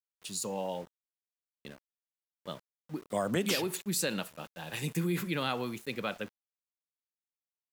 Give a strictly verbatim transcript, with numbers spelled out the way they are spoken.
which is all, you know, well, we, garbage. Yeah, we've we've said enough about that. I think that we, you know, how we think about the